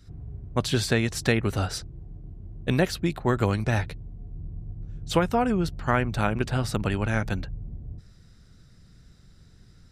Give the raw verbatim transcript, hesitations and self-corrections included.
Let's just say it stayed with us. And next week we're going back. So I thought it was prime time to tell somebody what happened.